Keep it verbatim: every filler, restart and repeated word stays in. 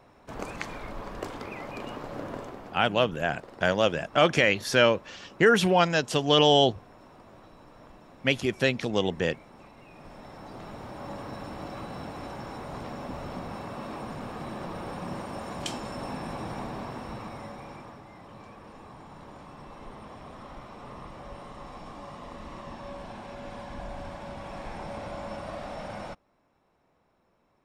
I love that. I love that. Okay, so here's one that's a little, make you think a little bit.